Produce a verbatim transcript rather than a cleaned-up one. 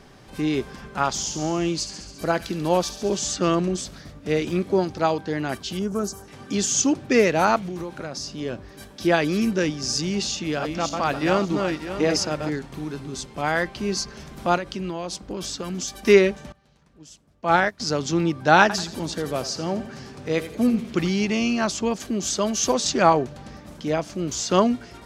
ter ações para que nós possamos é, encontrar alternativas e superar a burocracia que ainda existe atrapalhando essa abertura dos parques, para que nós possamos ter os parques, as unidades de conservação é, cumprirem a sua função social, que é a função